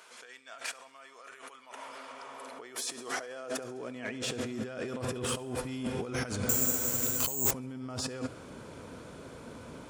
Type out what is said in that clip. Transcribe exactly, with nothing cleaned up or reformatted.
فإن أكثر ما يؤرق المرء ويفسد حياته أن يعيش في دائرة الخوف والحزن، خوف مما سيكون